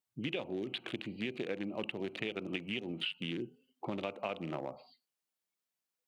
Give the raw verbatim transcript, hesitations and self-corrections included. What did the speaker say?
Wiederholt kritisierte er den autoritären Regierungsstil Konrad Adenauers.